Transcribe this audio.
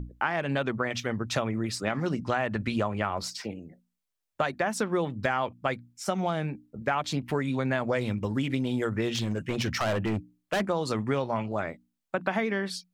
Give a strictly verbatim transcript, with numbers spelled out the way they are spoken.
I had another branch member tell me recently, I'm really glad to be on y'all's team. Like, that's a real vouch, like someone vouching for you in that way and believing in your vision and the things you're trying to do. That goes a real long way. But the haters,